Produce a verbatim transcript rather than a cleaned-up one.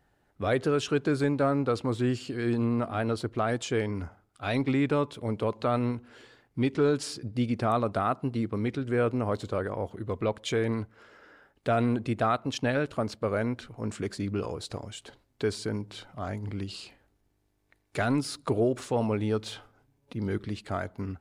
Weitere Schritte sind dann, dass man sich in einer Supply Chain eingliedert und dort dann mittels digitaler Daten, die übermittelt werden, heutzutage auch über Blockchain, dann die Daten schnell, transparent und flexibel austauscht. Das sind eigentlich ganz grob formuliert die Möglichkeiten,